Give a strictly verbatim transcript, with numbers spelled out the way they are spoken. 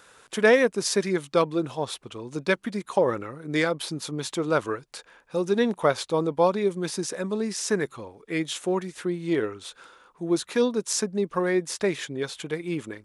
Today at the City of Dublin Hospital, the Deputy Coroner, in the absence of Mister Leverett, held an inquest on the body of Missus Emily Sinico, aged forty-three years, who was killed at Sydney Parade Station yesterday evening.